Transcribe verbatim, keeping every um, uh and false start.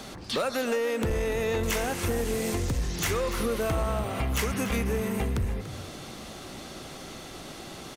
बदले में मैं तेरे जो खुदा खुद भी दे।